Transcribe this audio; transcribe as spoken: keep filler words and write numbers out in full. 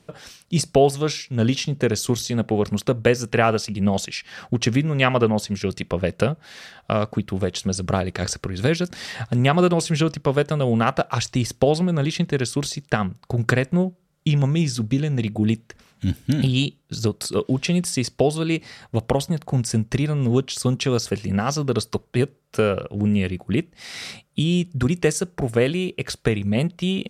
използваш наличните ресурси на повърхността, без да трябва да си ги носиш. Очевидно няма да носим жълти павета, а, които вече сме забравили как се произвеждат. Няма да носим жълти павета на Луната, а ще използваме наличните ресурси там. Конкретно имаме изобилен реголит. Mm-hmm. И за учените са използвали въпросният концентриран лъч слънчева светлина, за да разтопят а, лунния реголит. И дори те са провели експерименти